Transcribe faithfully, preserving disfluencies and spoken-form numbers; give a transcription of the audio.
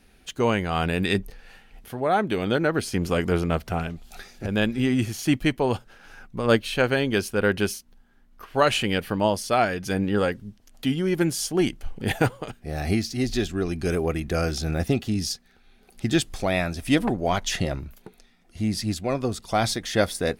going on. And it, for what I'm doing, there never seems like there's enough time. And then you, you see people like Chef Angus that are just crushing it from all sides. And you're like, do you even sleep? Yeah, he's he's just really good at what he does. And I think he's he just plans. If you ever watch him, he's he's one of those classic chefs that